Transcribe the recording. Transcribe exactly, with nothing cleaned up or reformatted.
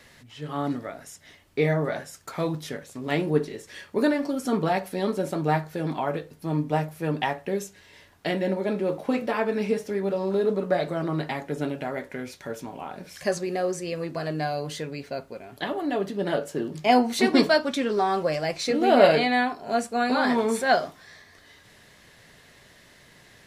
genres, eras, cultures, languages. We're going to include some black films and some black film art from black film actors. And then we're going to do a quick dive into history with a little bit of background on the actors and the directors' personal lives. Because we nosy and we want to know, should we fuck with them? I want to know what you've been up to. And should we fuck with you the long way? Like, should Look, we, you know, what's going on? Mm-hmm. So,